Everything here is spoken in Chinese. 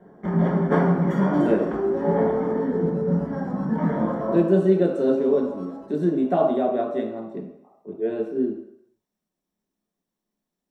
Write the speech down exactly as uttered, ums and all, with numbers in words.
对，所以这是一个哲学问题，就是你到底要不要健康检查？我觉得是